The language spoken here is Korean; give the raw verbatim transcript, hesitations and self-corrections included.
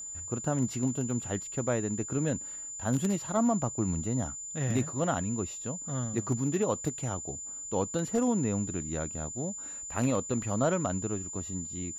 그렇다면 지금부터는 좀 잘 지켜봐야 되는데 그러면 단순히 사람만 바꿀 문제냐? 네. 근데 그건 아닌 것이죠. 어. 근데 그분들이 어떻게 하고 또 어떤 새로운 내용들을 이야기하고 당에 어떤 변화를 만들어줄 것인지